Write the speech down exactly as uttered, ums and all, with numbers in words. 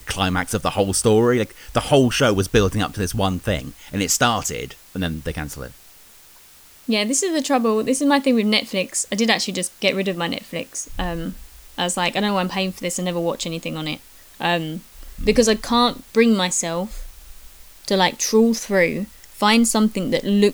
climax of the whole story. Like, the whole show was building up to this one thing, and it started, and then they cancel it. Yeah, this is the trouble. This is my thing with Netflix. I did actually just get rid of my Netflix. Um, I was like, I don't know why I'm paying for this. I never watch anything on it. Um, because I can't bring myself to, like, trawl through, find something that looks